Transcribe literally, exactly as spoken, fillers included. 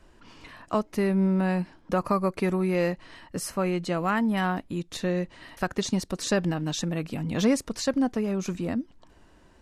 O tym, do kogo kieruje swoje działania i czy faktycznie jest potrzebna w naszym regionie. Że jest potrzebna, to ja już wiem.